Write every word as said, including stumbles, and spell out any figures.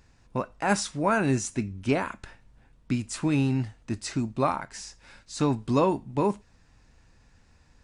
Well, S one is the gap between the two blocks. So if blow, both